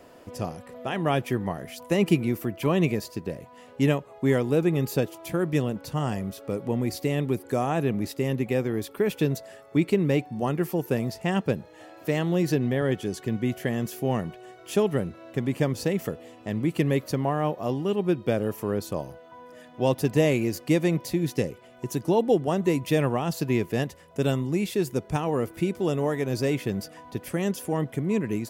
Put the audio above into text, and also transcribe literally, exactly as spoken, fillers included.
Talk. I'm Roger Marsh, thanking you for joining us today. You know, we are living in such turbulent times, but when we stand with God and we stand together as Christians, we can make wonderful things happen. Families and marriages can be transformed. Children can become safer, and we can make tomorrow a little bit better for us all. Well, today is Giving Tuesday. It's a global one-day generosity event that unleashes the power of people and organizations to transform communities